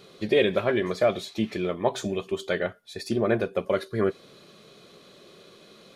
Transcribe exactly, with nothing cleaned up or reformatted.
kandideerida halvima seaduse tiitlile maksumuudatustega, sest ilma nendeta poleks põhimõtteliselt